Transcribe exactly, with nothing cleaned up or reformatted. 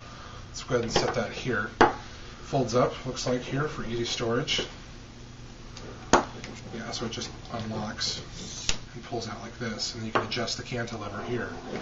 Let's go ahead and set that here. Folds up, looks like here, for easy storage. Yeah, so it just unlocks and pulls out like this, and you can adjust the cantilever here.